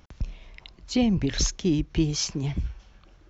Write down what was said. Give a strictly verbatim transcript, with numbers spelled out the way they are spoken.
дембельские песни